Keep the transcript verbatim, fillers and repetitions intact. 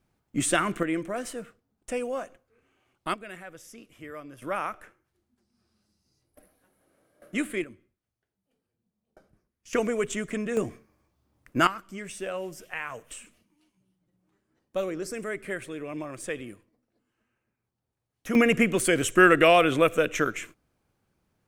You sound pretty impressive. Tell you what, I'm going to have a seat here on this rock. You feed them. Show me what you can do. Knock yourselves out. By the way, listen very carefully to what I'm going to say to you. Too many people say the Spirit of God has left that church.